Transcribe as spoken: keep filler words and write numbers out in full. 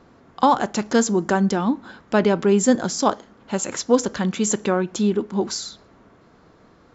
All attackers were gunned down, but their brazen assault has exposed the country's security loopholes.